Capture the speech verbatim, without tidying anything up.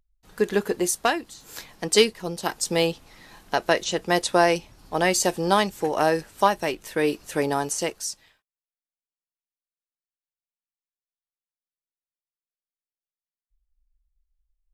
good look at this boat, and do contact me at Boatshed Medway on oh seven nine four oh, five eight three, three nine six.